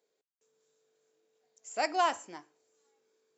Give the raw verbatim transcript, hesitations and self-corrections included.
согласно